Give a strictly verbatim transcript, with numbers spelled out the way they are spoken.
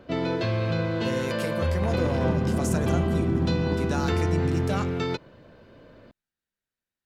e che in qualche modo ti fa stare tranquillo, ti dà credibilità